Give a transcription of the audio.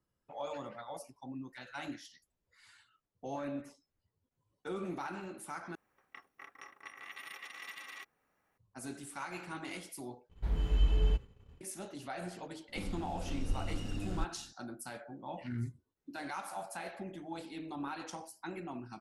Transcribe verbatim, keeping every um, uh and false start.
Euro dabei rausgekommen und nur Geld reingesteckt. Und irgendwann fragt man, also die Frage kam mir echt so, nichts wird, ich weiß nicht, ob ich echt nochmal aufstehe, es war echt too much an dem Zeitpunkt auch. Mhm. Und dann gab es auch Zeitpunkte, wo ich eben normale Jobs angenommen habe.